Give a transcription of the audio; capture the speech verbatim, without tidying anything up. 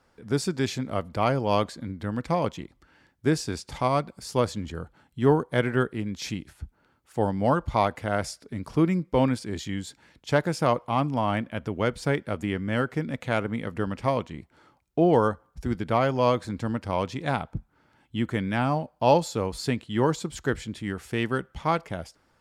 this edition of Dialogues in Dermatology. This is Todd Schlesinger, your editor-in-chief. For more podcasts, including bonus issues, check us out online at the website of the American Academy of Dermatology or through the Dialogues in Dermatology app. You can now also sync your subscription to your favorite podcast.